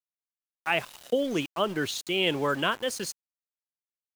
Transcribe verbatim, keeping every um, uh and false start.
I wholly understand where not necessarily